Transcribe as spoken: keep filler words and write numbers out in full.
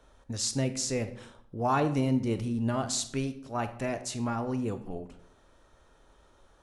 The snake said, "Why then did he not speak like that to my Leopold?"